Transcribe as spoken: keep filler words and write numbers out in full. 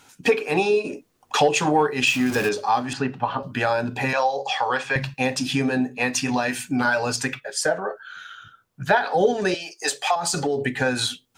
Pick any culture war issue that is obviously beyond the pale, horrific, anti-human, anti-life, nihilistic, et cetera. That only is possible because